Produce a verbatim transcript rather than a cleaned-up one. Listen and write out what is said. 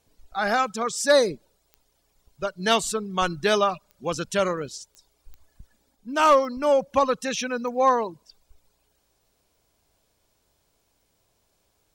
I heard her say that Nelson Mandela was a terrorist. Now, no politician in the world